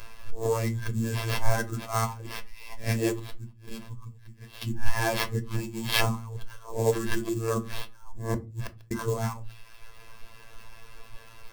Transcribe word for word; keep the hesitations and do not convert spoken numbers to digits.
or you commit a hybrid eyes, and it was the difficulty that you had with bringing child over to the earth or to go out.